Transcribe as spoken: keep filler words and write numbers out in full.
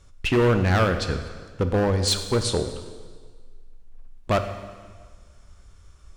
Pure narrative, the boys whistled. But